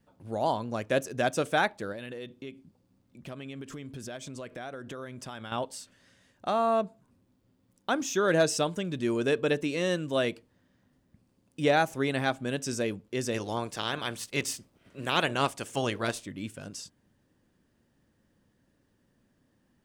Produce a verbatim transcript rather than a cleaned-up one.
wrong. Like that's that's a factor, and it, it, it coming in between possessions like that or during timeouts, uh, I'm sure it has something to do with it. But at the end, like, yeah, three and a half minutes is a is a long time. I'm it's not enough to fully rest your defense.